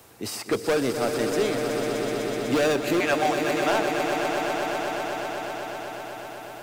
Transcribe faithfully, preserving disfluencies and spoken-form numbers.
Est-ce que Paul est en train de dire? Il a bien le monde animal.